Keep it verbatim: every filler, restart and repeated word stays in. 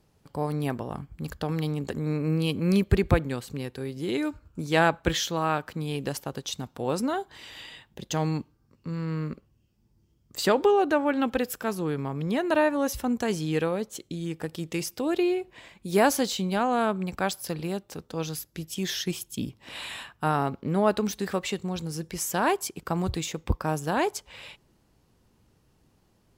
Такого не было. Никто мне не, не, не преподнес мне эту идею. Я пришла к ней достаточно поздно, причем м- все было довольно предсказуемо. Мне нравилось фантазировать, и какие-то истории я сочиняла, мне кажется, лет тоже с пяти-шести. А, но о том, что их вообще можно записать и кому-то еще показать,